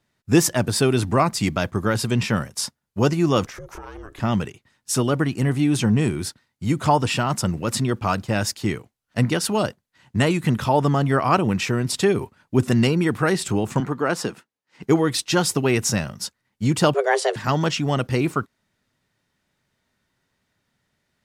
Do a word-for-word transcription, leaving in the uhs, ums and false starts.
This episode is brought to you by Progressive Insurance. Whether you love true crime or comedy, celebrity interviews or news, you call the shots on what's in your podcast queue. And guess what? Now you can call them on your auto insurance too with the Name Your Price tool from Progressive. It works just the way it sounds. You tell Progressive how much you want to pay for